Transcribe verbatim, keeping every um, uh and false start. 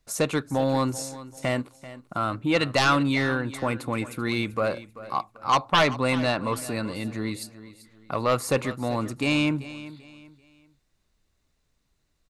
Cedric Mullins, tenth. Um, he had a down year in twenty twenty-three, but I'll, I'll probably blame that mostly on the injuries. I love Cedric Mullins' game.